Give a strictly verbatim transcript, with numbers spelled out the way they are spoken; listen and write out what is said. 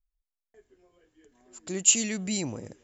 включи любимая